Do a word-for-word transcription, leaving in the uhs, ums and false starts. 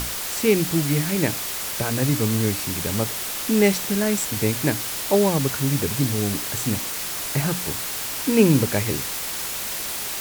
ꯁꯦꯟ ꯄꯨꯒꯦ ꯍꯥꯏꯅ ꯇꯥꯟꯅꯔꯤꯕ ꯃꯤꯑꯣꯏꯁꯤꯡꯒꯤꯗꯃꯛ ꯅꯦꯁꯅꯦꯂꯥꯏꯖ ꯕꯦꯡꯛꯅ ꯑꯋꯥꯕ ꯈꯪꯕꯤꯗꯕꯒꯤ ꯃꯑꯣꯡ ꯑꯁꯤꯅ ꯑꯩꯍꯥꯛꯄꯨ ꯅꯤꯡꯕ ꯀꯥꯏꯍꯜꯂꯤ ꯫